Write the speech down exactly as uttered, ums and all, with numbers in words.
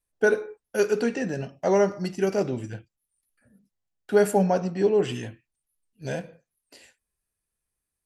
Pera, eu, eu tô entendendo. Agora me tira outra dúvida. Tu é formado em biologia, né?